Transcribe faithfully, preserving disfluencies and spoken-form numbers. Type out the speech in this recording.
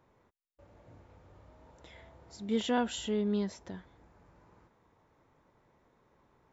сбежавшие место